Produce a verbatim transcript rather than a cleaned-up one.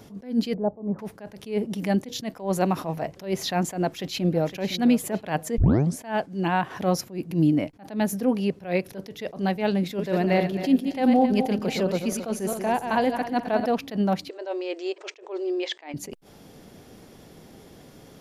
Będzie dla Pomiechówka takie gigantyczne koło zamachowe. To jest szansa na przedsiębiorczość, na miejsca pracy, szansa na rozwój gminy. Natomiast drugi projekt dotyczy odnawialnych źródeł energii. Dzięki temu nie tylko środowisko zyska, ale tak naprawdę oszczędności będą mieli poszczególni mieszkańcy.